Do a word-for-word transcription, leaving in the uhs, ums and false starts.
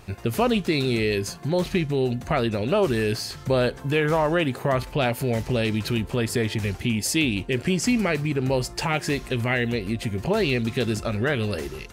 The funny thing is, most people probably don't know this, but there's already cross-platform play between PlayStation and P C, and P C might be the most toxic environment that you can play in because it's unregulated.